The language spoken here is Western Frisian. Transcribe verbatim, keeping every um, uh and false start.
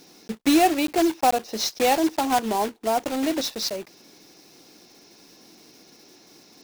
Vier wiken foar it ferstjerren fan har man waard er in libbensfersekering.